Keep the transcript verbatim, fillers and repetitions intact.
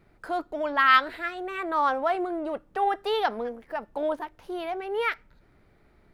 คือกูล้างให้แน่นอนเว้ยมึงหยุดจู้จี้กับมึงกับกูสักทีได้ไหมเนี่ย